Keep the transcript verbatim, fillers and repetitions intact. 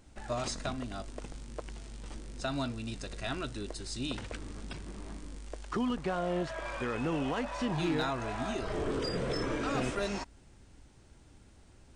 Boss coming up. Someone we need the camera dude to see. Cool it, guys. There are no lights in here. Now reveal. Our friend